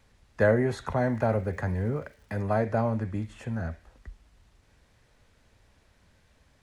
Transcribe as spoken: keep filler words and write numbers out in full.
Darius climbed out of the canoe and lied down on the beach to nap.